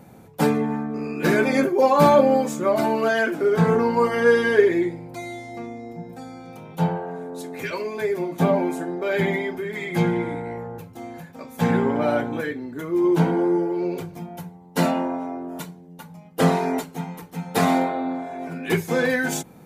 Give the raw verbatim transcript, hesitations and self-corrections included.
Let it wash all that hurt away. So come a little closer, baby. I feel like letting go. And if there's